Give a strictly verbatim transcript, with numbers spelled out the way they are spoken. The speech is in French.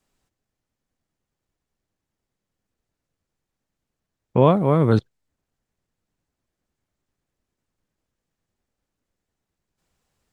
Ouais, ouais, vas-y.